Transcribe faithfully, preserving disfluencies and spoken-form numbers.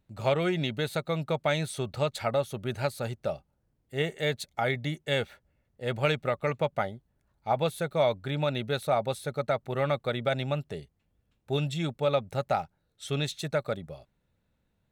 ଘରୋଇ ନିବେଶକଙ୍କ ପାଇଁ ସୁଧ ଛାଡ଼ ସୁବିଧା ସହିତ A H I D F ଏଭଳି ପ୍ରକଳ୍ପ ପାଇଁ ଆବଶ୍ୟକ ଅଗ୍ରୀମ ନିବେଶ ଆବଶ୍ୟକତା ପୂରଣ କରିବା ନିମନ୍ତେ ପୁଞ୍ଜି ଉପଲବ୍ଧତା ସୁନିଶ୍ଚିତ କରିବ ।